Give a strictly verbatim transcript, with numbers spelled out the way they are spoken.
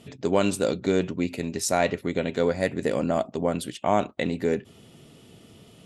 The ones that are good, we can decide if we're going to go ahead with it or not. The ones which aren't any good,